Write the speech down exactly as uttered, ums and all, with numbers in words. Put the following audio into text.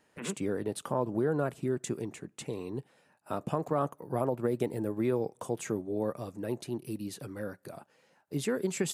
next mm-hmm. year, and it's called We're Not Here to Entertain, uh, Punk Rock, Ronald Reagan, and the Real Culture War of nineteen eighties America. Is your interest